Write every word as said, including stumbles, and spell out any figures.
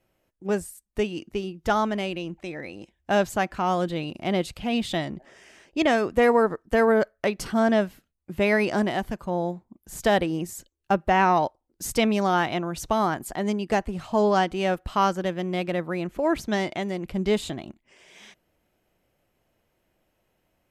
was the the dominating theory of psychology and education, you know, there were there were a ton of very unethical studies about stimuli and response. And then you got the whole idea of positive and negative reinforcement and then conditioning.